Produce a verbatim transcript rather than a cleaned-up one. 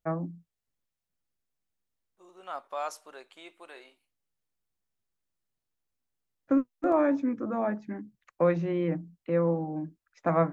Então, Tudo na paz por aqui e por aí. tudo ótimo, tudo ótimo. Hoje eu estava